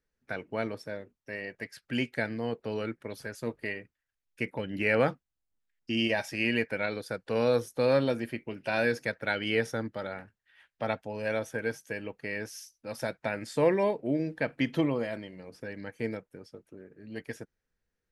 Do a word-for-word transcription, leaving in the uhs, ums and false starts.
tal cual, o sea, te, te explican, ¿no? Todo el proceso que, que conlleva. Y así, literal, o sea, todas, todas las dificultades que atraviesan para, para poder hacer este, lo que es, o sea, tan solo un capítulo de anime, o sea, imagínate, o sea, te- de que se